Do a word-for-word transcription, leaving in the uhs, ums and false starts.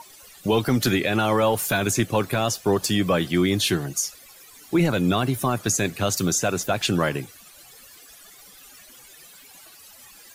Welcome to the N R L Fantasy Podcast brought to you by U E Insurance. We have a ninety-five percent customer satisfaction rating.